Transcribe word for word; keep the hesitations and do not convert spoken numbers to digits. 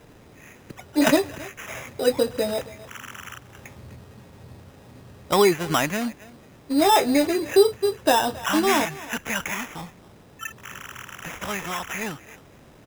Like this minute. Oh wait, is this my turn? Yeah, you're gonna poop this fast. Come oh, on. Hooktail Castle. This story's all true.